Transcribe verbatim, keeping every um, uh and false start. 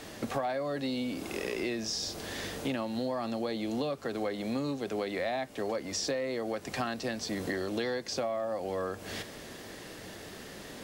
The priority is, you know, more on the way you look or the way you move or the way you act or what you say or what the contents of your lyrics are, or